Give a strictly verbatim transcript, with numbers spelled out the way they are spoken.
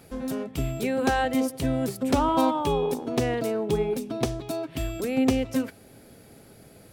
Your heart is too strong anyway. We need to